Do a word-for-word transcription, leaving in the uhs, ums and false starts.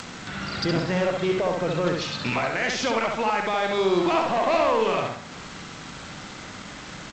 Hirap dito, converge. Malesio with a flyby move. Oh, ho, ho.